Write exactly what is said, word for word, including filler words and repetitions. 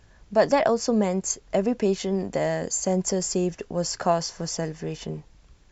but that also meant every patient the centre saved was cause for celebration